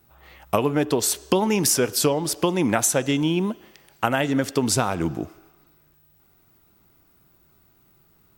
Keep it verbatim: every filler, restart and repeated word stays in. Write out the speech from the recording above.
Ale robíme to s plným srdcom, s plným nasadením a nájdeme v tom záľubu.